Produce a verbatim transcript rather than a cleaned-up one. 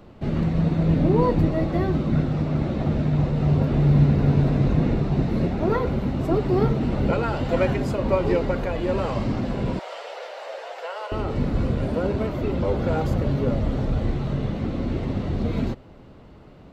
Вот, да. Olha lá, soltou. Olha lá, como é que ele soltou o avião pra cair, olha lá, ó. Caramba, agora ele vai filmar o casco ali, ó.